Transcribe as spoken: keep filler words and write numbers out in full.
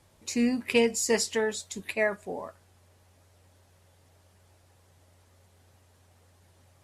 Two kid sisters to care for.